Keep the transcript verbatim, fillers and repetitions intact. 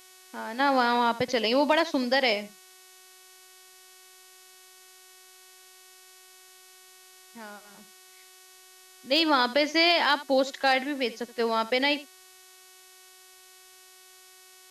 हाँ ना, वहां वहां पे चलेंगे, वो बड़ा सुंदर है। हाँ। नहीं, वहां पे से आप पोस्ट कार्ड भी भेज सकते हो, वहां पे ना एक